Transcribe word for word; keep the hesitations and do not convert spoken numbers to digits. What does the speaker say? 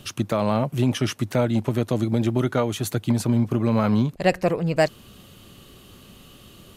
szpitala. Większość szpitali powiatowych będzie borykało się z takimi samymi problemami. Rektor Uniwersytetu